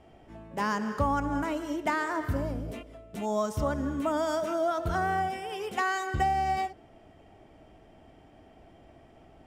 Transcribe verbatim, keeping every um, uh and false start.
Đàn con nay đã về, mùa xuân mơ ước ấy đang đến.